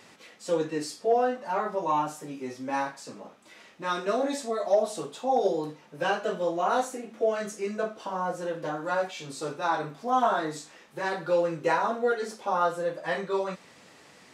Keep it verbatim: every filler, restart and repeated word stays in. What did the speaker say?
So at this point, our velocity is maximum. Now notice we're also told that the velocity points in the positive direction. So that implies that going downward is positive and going